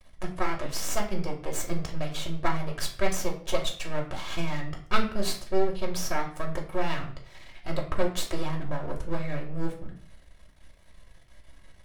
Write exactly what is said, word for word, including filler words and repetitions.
The brother seconded this intimation by an expressive gesture of the hand. Uncas threw himself on the ground and approached the animal with wary movement.